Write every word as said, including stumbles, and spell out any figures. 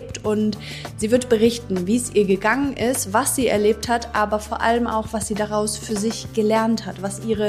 Und sie wird berichten, wie es ihr gegangen ist, was sie erlebt hat, aber vor allem auch, was sie daraus für sich gelernt hat, was ihre